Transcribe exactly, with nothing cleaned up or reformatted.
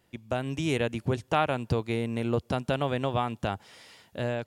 bandiera di quel Taranto che nell'ottantanove novanta eh,